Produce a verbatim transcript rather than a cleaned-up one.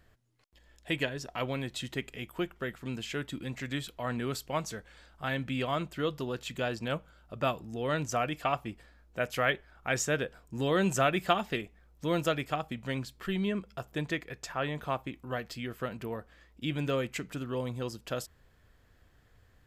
Hey guys, I wanted to take a quick break from the show to introduce our newest sponsor. I am beyond thrilled to let you guys know about Lorenzotti Coffee. That's right, I said it, Lorenzotti Coffee. Lorenzotti Coffee brings premium, authentic Italian coffee right to your front door, even though a trip to the rolling hills of Tuscany